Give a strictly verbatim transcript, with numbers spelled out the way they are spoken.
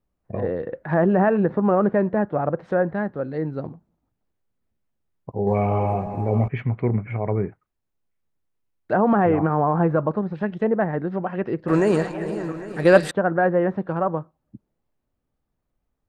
اه. آه، هل هل الفورمولا واحد كانت انتهت وعربيات السباق انتهت ولا ايه نظامها؟ هو لو ما فيش موتور ما فيش عربية. لا هم هي ما لا. هو هيظبطوها بس بشكل تاني بقى، هيضيفوا بقى حاجات الكترونيه، حاجات بقى بتشتغل بقى زي مثلا كهرباء.